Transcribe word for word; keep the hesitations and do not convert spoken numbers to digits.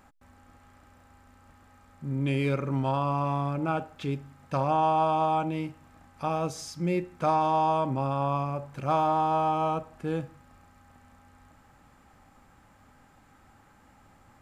Nirmana cittani asmita matrat.